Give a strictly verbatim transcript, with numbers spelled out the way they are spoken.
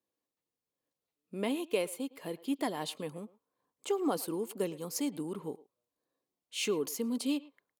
میں ایک ایسے گھر کی تلاش میں ہوں جو مصروف گلیوں سے دور ہو۔ شور سے مجھے